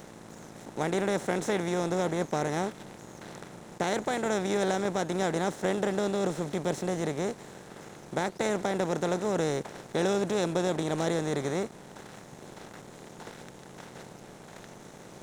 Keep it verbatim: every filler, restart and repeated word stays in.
வண்டியோட front side view வந்து அப்படியே பாருங்கள். டயர் பாயிண்டோட வியூ எல்லாமே பார்த்தீங்க அப்படின்னா ஃப்ரண்ட் ரெண்டு வந்து ஒரு ஃபிஃப்டி பர்சன்டேஜ் இருக்குது. பேக் டயர் பாயிண்ட்டை பொறுத்தளவுக்கு ஒரு எழுபது டு எண்பது அப்படிங்கிற மாதிரி வந்து இருக்குது.